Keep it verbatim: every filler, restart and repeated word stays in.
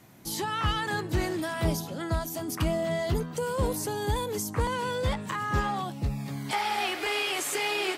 Trying to be nice, but nothing's getting through, so let me spell it out. A, B, C,